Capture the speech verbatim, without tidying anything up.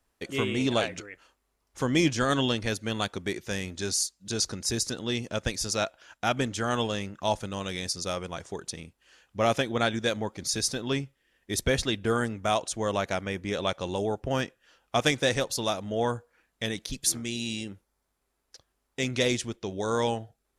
Like, for yeah, me, yeah, like for me, journaling has been like a big thing, just just consistently. I think since I I've been journaling off and on again since I've been like fourteen. But I think when I do that more consistently, especially during bouts where like I may be at like a lower point, I think that helps a lot more, and it keeps me engaged with the world